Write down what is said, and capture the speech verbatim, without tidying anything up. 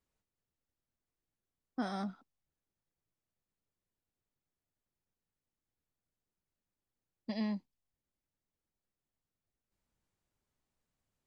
Heeh. Mm-mm.